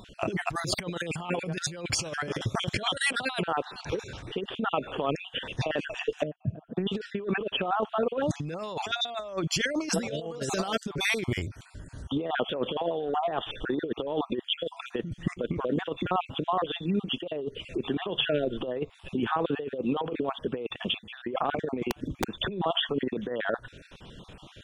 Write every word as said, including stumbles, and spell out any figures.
Russ coming in hot with this joke, sorry. Coming in hot. It's not funny. And, and you just see another child, by the way? No. No. Jeremy's the oldest, and I'm the baby. Yeah, so it's all a laugh for you. It's all a big joke. But for a middle child, tomorrow's a huge day. It's a middle child's day, the holiday that nobody wants to pay attention to. The irony is too much for me to bear.